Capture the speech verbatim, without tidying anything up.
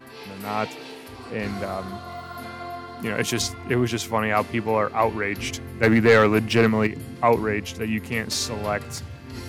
they're not. And, um, you know, it's just, it was just funny how people are outraged. I mean, they are legitimately outraged that you can't select